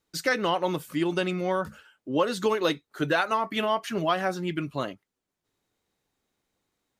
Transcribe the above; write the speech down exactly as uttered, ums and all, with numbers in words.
this guy not on the field anymore? What is going, like, could that not be an option? Why hasn't he been playing?